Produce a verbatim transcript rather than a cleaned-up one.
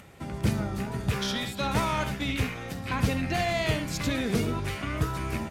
She's the heartbeat I can dance to.